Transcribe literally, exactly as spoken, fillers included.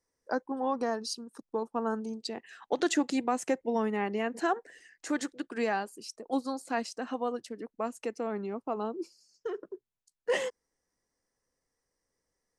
Aklıma o geldi şimdi futbol falan deyince. O da çok iyi basketbol oynardı. Yani tam çocukluk rüyası işte. Uzun saçlı havalı çocuk basket oynuyor falan.